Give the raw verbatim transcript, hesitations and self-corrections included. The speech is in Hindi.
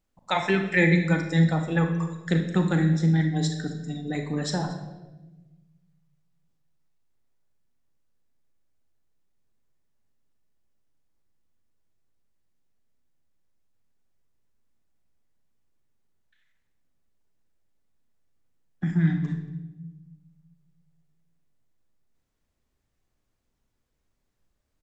काफी लोग ट्रेडिंग करते हैं, काफी लोग क्रिप्टो करेंसी में इन्वेस्ट करते हैं, लाइक वैसा। हम्म।